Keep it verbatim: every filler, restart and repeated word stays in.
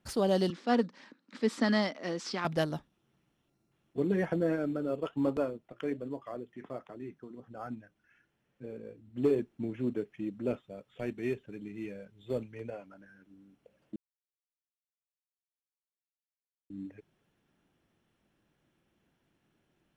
ولا للفرد في السنة آه، سي عبد الله؟ والله احنا من الرقم هذا تقريبا وقع الاتفاق عليه، كون احنا عندنا بلاد موجوده في بلاصه صعيبه ياسر اللي هي زون مينا، معناها